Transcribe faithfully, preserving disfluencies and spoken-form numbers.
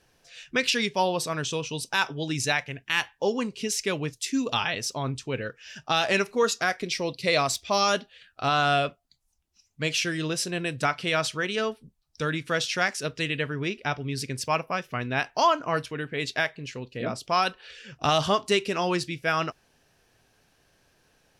Make sure you follow us on our socials at WoolyZach and at Owen Kiska with two eyes on Twitter. Uh, and of course, at Controlled Chaos Pod. Uh, make sure you're listening at Dot Chaos Radio. thirty fresh tracks updated every week. Apple Music and Spotify. Find that on our Twitter page at Controlled Chaos Pod. Uh, Hump Day can always be found